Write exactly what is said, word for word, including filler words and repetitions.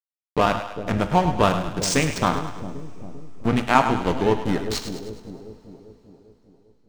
but and the home button at the same time when the Apple logo appears.